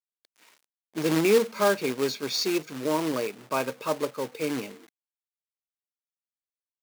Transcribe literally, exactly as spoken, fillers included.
The new party was received warmly by the public opinion.